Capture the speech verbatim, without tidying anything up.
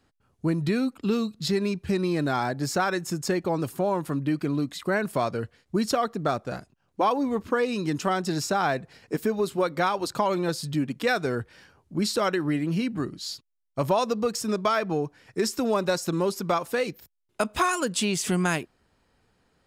When Duke, Luke, Jenny, Penny, and I decided to take on the farm from Duke and Luke's grandfather, we talked about that. While we were praying and trying to decide if it was what God was calling us to do together, we started reading Hebrews. Of all the books in the Bible, it's the one that's the most about faith. Apologies for my